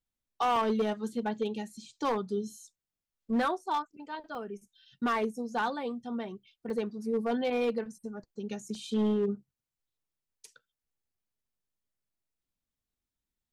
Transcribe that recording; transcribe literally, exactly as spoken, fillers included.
Olha, você vai ter que assistir todos. Não só os Vingadores, mas os além também. Por exemplo, Viúva Negra, você vai ter que assistir.